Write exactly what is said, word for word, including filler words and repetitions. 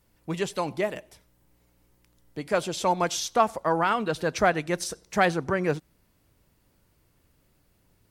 We just don't get it. Because there's so much stuff around us that try to get, tries to bring us